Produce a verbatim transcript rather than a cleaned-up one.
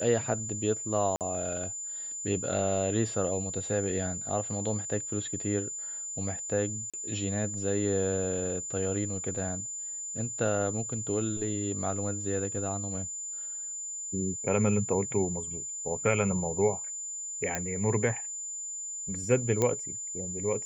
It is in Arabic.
اي حد بيطلع آه، بيبقى ريسر او متسابق، يعني اعرف الموضوع محتاج فلوس كتير، ومحتاج جينات زي آه، الطيارين وكده يعني. انت ممكن تقول لي معلومات زيادة كده عنهم ايه؟ الكلام اللي انت قلته مظبوط، هو فعلا الموضوع يعني مربح، بالذات دلوقتي. يعني دلوقتي